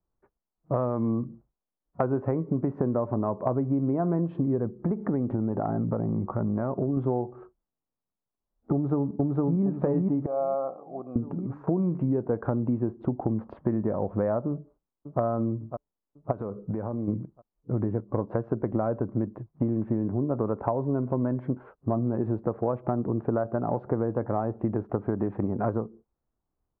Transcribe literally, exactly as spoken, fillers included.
Ähm, also es hängt ein bisschen davon ab. Aber je mehr Menschen ihre Blickwinkel mit einbringen können, ja, umso, umso, umso vielfältiger und fundierter kann dieses Zukunftsbild ja auch werden. Ähm, also wir haben, oder ich habe Prozesse begleitet mit vielen, vielen hundert oder tausenden von Menschen. Manchmal ist es der Vorstand und vielleicht ein ausgewählter Kreis, die das dafür definieren. Also